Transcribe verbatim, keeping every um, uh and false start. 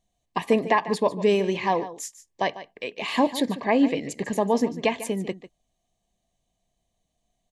I think that was what really helped. Like, it helped with my cravings because I wasn't getting the